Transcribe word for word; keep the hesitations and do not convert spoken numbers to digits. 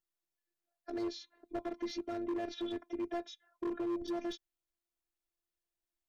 A més, va participar en diverses activitats organitzades